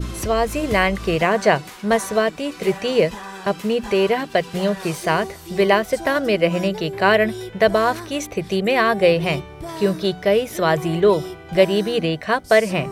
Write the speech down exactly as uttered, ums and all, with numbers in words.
Swaziland के राजा, Mswati तृतीय, अपनी तेरह पत्नियों के साथ विलासिता में रहने के कारण दबाव की स्थिति में आ गए हैं, क्योंकि कई स्वाज़ी लोग गरीबी रेखा पर हैं।